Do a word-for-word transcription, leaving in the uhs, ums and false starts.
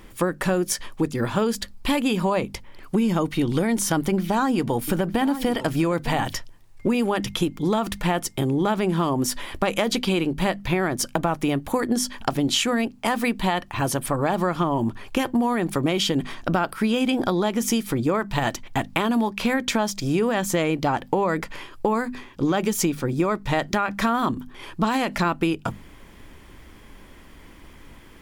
Fur Coats with your host, Peggy Hoyt. We hope you learned something valuable for the benefit of your pet. We want to keep loved pets in loving homes by educating pet parents about the importance of ensuring every pet has a forever home. Get more information about creating a legacy for your pet at animal care trust u s a dot org or legacy for your pet dot com. Buy a copy of